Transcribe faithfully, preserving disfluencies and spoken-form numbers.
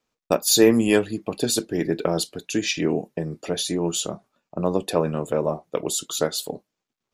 That same year he participated as Patricio in "Preciosa", another telenovela that was successful.